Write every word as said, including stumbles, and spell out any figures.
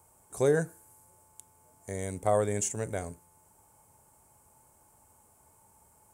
Clear, and power the instrument down.